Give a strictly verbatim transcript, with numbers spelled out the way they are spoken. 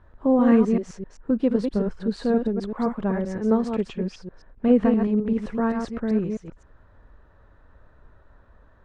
O Isis, who givest birth to serpents, crocodiles, and ostriches, may thy name be thrice praised.